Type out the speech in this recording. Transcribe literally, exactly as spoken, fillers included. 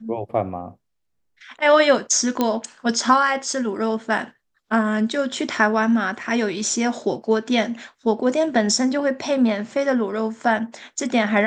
卤肉饭吗？哎，我有吃过，我超爱吃卤肉饭。嗯，就去台湾嘛，它有一些火锅店，火锅店本身就会配免费的卤肉饭，这点还